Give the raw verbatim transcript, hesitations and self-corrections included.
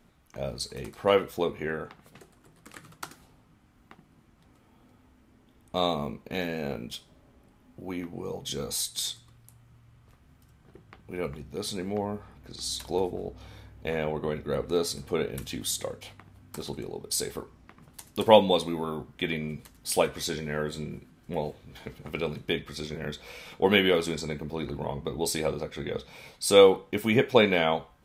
as a private float here. Um, and we will just, we don't need this anymore because it's global. And we're going to grab this and put it into start. This will be a little bit safer. The problem was we were getting slight precision errors and, well, evidently big precision errors. Or maybe I was doing something completely wrong, but we'll see how this actually goes. So if we hit play now,